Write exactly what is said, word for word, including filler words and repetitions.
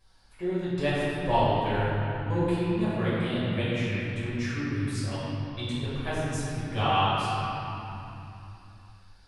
After the death of Balder, Loki never again ventured to intrude himself into the presence of the gods.